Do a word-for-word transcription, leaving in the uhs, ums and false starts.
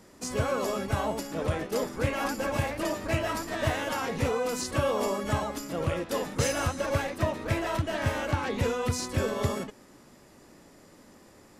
To know the way to freedom, the way to freedom that I used to know. The way to freedom, the way to freedom that I used to